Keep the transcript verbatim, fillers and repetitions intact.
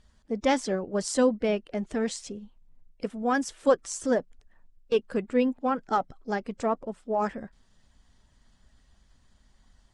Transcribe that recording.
The desert was so big and thirsty. If one's foot slipped, it could drink one up like a drop of water.